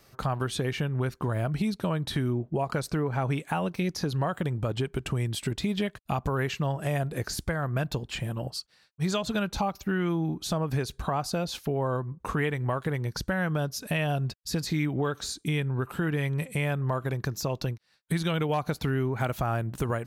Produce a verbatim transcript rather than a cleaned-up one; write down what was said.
conversation with Graham. He's going to walk us through how he allocates his marketing budget between strategic, operational, and experimental channels. He's also going to talk through some of his process for creating marketing experiments, and since he works in recruiting and marketing consulting, he's going to walk us through how to find the right